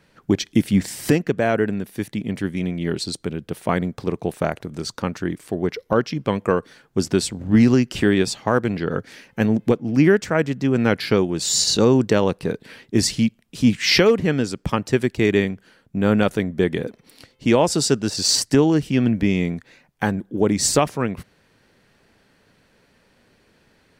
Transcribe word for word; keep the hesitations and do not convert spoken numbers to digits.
which, if you think about it in the fifty intervening years, has been a defining political fact of this country, for which Archie Bunker was this really curious harbinger. And what Lear tried to do in that show was so delicate, is he he showed him as a pontificating, know-nothing bigot. He also said this is still a human being, and what he's suffering